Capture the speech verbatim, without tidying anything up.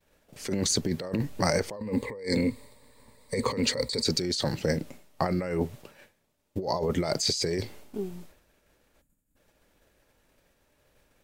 things to be done. Like if I'm employing a contractor to do something, I know what I would like to see. Mm.